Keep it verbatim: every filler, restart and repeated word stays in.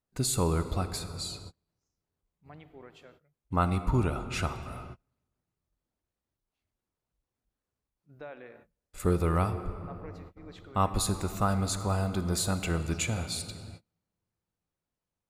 the solar plexus, Manipura chakra. Further up, opposite the thymus gland in the center of the chest,